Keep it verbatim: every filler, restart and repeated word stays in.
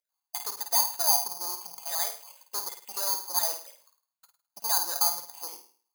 the best way I can really compare it is it feels like, you know, you're on the page.